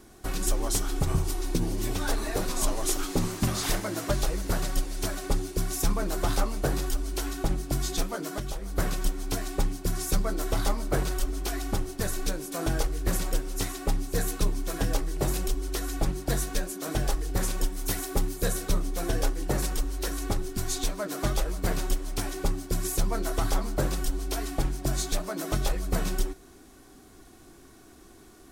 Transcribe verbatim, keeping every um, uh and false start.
Sawasa. Sawasa. Samba na ba chaipa. Samba na ba hamba. Samba na ba chaipa. Samba na ba hamba. Distance to na distance. Let's go to na distance. Distance to na distance. Let's go to na distance. Samba na ba chaipa. Samba na ba hamba. Samba na ba chaipa.